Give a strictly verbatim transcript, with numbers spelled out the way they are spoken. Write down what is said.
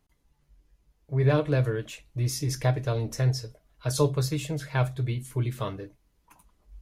Without leverage, this is capital intensive, as all positions have to be fully funded.